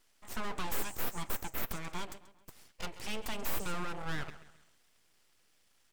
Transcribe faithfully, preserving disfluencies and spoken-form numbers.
four by six, let's get started, and painting snow on road.